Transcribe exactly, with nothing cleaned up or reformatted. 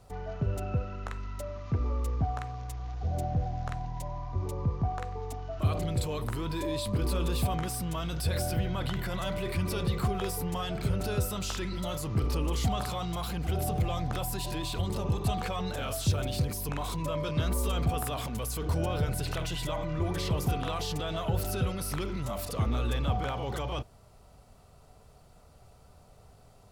Talk würde ich bitterlich vermissen. Meine Texte wie Magie, kein Einblick hinter die Kulissen. Mein könnte es am Stinken, also bitte lusch mal dran. Mach ihn blitzeblank, dass ich dich unterbuttern kann. Erst schein ich nichts zu machen, dann benennst du ein paar Sachen. Was für Kohärenz, ich klatsch ich Lappen logisch aus den Latschen. Deine Aufzählung ist lückenhaft, Annalena Baerbock, aber